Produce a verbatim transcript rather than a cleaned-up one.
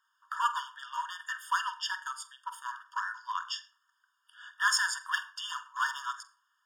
Equipment will be loaded and final checkouts will be performed prior to launch. NASA has a great deal riding on this